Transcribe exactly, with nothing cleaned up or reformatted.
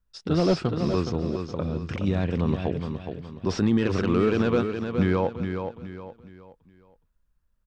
Dus dat is al even, dat is al, dat is al uh, drie jaar en een half. Dat ze niet meer verloren hebben. Nu ja, nu ja, nu ja, nu ja.